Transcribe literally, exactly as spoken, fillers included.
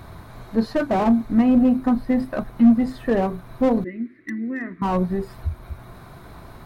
The suburb mainly consists of industrial buildings and warehouses.